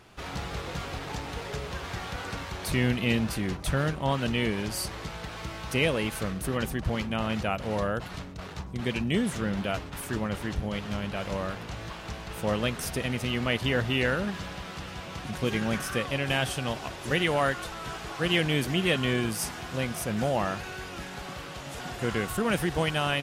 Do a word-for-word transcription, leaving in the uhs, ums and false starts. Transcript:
Tune in to Turn on the News daily from free one oh three point nine dot org. You can go to newsroom dot free one oh three point nine dot org for links to anything you might hear here, including links to international radio art, radio news, media news, links, and more. Go to free one oh three point nine